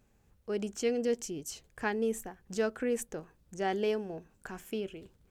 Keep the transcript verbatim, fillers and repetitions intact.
Odiechieng Jotich, Kanisa, Jokristo, Jalemo, Kafiri.